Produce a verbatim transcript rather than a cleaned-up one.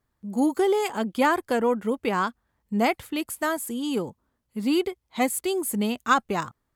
ગૂગલે અગિયાર કરોડ રૂપિયા નેટફ્લિક્સના CEO read હેસ્ટિંગ્સને આપ્યા.